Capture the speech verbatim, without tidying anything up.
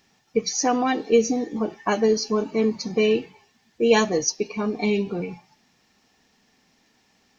If someone isn't what others want them to be, the others become angry.